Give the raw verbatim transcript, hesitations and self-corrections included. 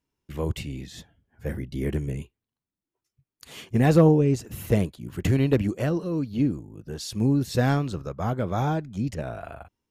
devotees very dear to me. And as always, thank you for tuning in to W L O U, the smooth sounds of the Bhagavad Gita.